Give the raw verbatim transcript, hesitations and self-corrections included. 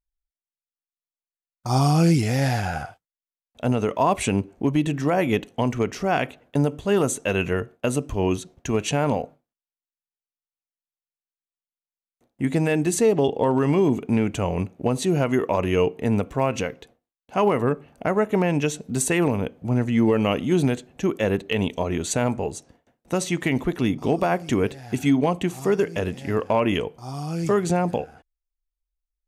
Oh yeah. Another option would be to drag it onto a track in the playlist editor as opposed to a channel. You can then disable or remove NuTone once you have your audio in the project. However, I recommend just disabling it whenever you are not using it to edit any audio samples. Thus, you can quickly go back to it if you want to further edit your audio. For example,